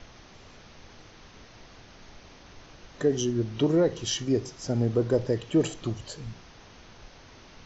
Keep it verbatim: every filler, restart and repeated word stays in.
Как живет дурак и швед, самый богатый актер в Турции.